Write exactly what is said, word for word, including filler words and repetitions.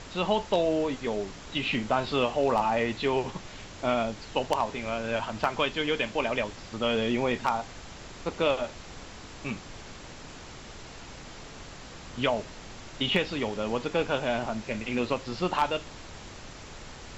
之后都有继续，但是后来就呃说不好听了，很惭愧，就有点不了了之的，因为他这个嗯有，的确是有的，我这个可能很肯定的说，只是他的